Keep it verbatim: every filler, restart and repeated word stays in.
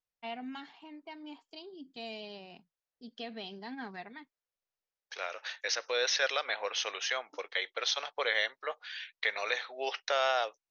traer más gente a mi stream y que, y que vengan a verme. Claro, esa puede ser la mejor solución, porque hay personas, por ejemplo, que no les gusta